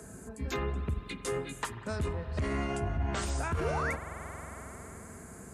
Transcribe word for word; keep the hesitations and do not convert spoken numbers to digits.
Cause it's